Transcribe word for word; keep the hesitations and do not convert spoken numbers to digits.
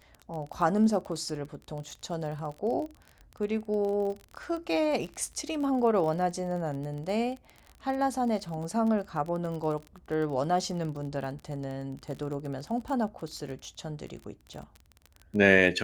어, 관음사 코스를 보통 추천을 하고, 그리고 크게 익스트림한 거를 원하지는 않는데 한라산의 정상을 가보는 거를 원하시는 분들한테는 되도록이면 성판화 코스를 추천드리고 있죠. 네,